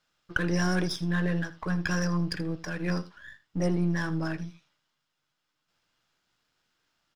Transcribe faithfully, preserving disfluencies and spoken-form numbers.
localidad original en la cuenca de un tributario del Inambari.